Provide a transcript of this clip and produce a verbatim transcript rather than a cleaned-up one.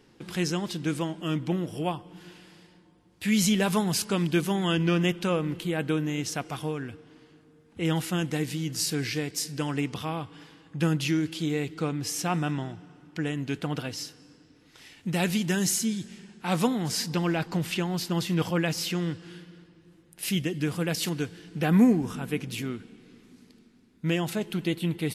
se présente devant un bon roi, puis il avance comme devant un honnête homme qui a donné sa parole. Et enfin David se jette dans les bras d'un Dieu qui est comme sa maman, pleine de tendresse. David ainsi avance dans la confiance, dans une relation de relation de, d'amour avec Dieu. Mais en fait, tout est une question